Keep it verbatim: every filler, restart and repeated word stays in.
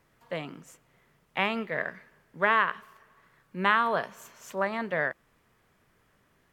things, anger, wrath, malice, slander,